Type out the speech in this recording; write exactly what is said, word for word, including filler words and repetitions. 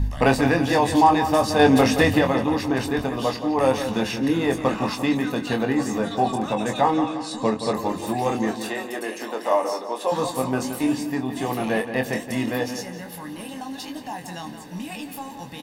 Presidenti Osmani tha se mbështetja vazhdueshme e Shteteve të Bashkuara është dëshmi e përkushtimit të qeverisë dhe popullit amerikan për të përforcuar mirëqenien e qytetarëve të Kosovës përmes institucioneve efektive.